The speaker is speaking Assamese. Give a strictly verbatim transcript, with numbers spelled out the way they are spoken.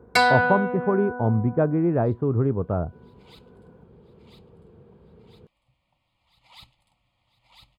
অসম কেশৰী অম্বিকাগিৰি ৰায়চৌধুৰী বঁটা।